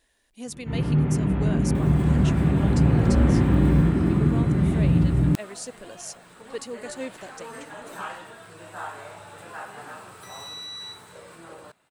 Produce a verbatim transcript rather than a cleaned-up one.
He has been making himself worse by perpetually writing letters. We were rather afraid of erysipelas, but he'll get over that danger.